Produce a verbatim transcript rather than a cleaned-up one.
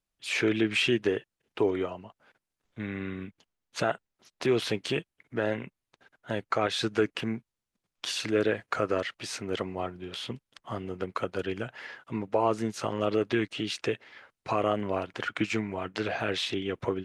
şöyle bir şey de doğuyor ama. Hmm, sen diyorsun ki ben hani karşıdaki kişilere kadar bir sınırım var diyorsun anladığım kadarıyla. Ama bazı insanlar da diyor ki işte paran vardır, gücün vardır, her şeyi yapabilir.